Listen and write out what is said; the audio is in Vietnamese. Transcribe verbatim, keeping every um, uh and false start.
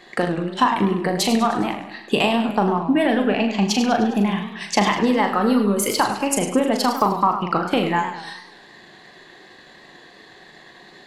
cần đối thoại, mình cần tranh luận ấy, thì em tò mò không biết là lúc đấy anh Thành tranh luận như thế nào. Chẳng hạn như là có nhiều người sẽ chọn cách giải quyết là trong phòng họp thì có thể là